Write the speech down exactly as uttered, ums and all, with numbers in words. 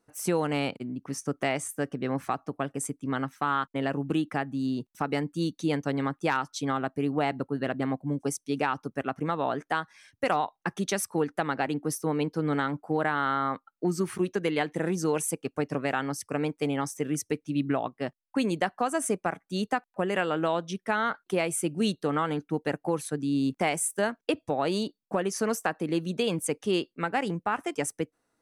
di questo test che abbiamo fatto qualche settimana fa nella rubrica di Fabio Antichi, Antonio Mattiacci, no? La Periweb, dove l'abbiamo comunque spiegato per la prima volta, però a chi ci ascolta magari in questo momento non ha ancora usufruito delle altre risorse che poi troveranno sicuramente nei nostri rispettivi blog. Quindi da cosa sei partita? Qual era la logica che hai seguito, no? Nel tuo percorso di test, e poi quali sono state le evidenze che magari in parte ti aspettavi